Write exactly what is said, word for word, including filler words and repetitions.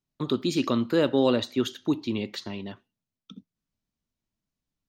Antud isik on tõepoolest just Putini eksnaine.